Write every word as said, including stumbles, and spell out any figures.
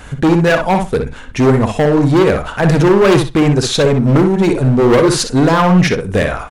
been there often during a whole year, and had always been the same moody and morose lounger there.